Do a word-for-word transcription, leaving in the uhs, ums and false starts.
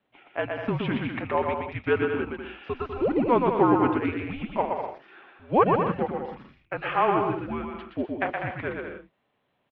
and socially economic development. So this morning on the Barometer eight, we ask, what is the democracy and how has it worked for Africa?